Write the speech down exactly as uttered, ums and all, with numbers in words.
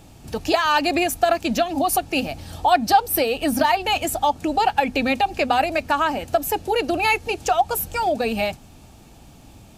तो क्या आगे भी इस तरह की जंग हो सकती है? और जब से इजराइल ने इस अक्टूबर अल्टीमेटम के बारे में कहा है, तब से पूरी दुनिया इतनी चौकस क्यों हो गई है?